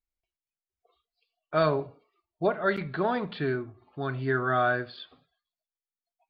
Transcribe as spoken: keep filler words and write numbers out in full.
Oh, what are you going to when he arrives?